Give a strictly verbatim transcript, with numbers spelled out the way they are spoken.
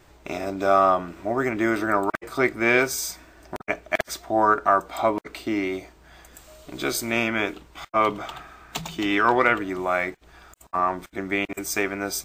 And um, what we're going to do is we're going to right click this, we're going to export our public key and just name it pub key or whatever you like. Um, for convenience, saving this